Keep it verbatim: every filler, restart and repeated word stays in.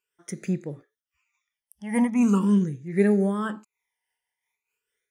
to people. You're going to be lonely. You're going to want